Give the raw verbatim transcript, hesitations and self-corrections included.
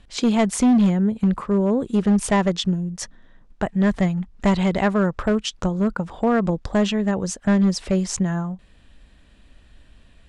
She had seen him in cruel, even savage moods, but nothing that had ever approached the look of horrible pleasure that was on his face now.